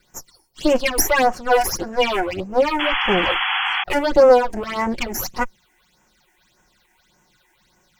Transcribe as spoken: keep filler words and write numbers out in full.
He himself was very, very poor, a little old man and stuck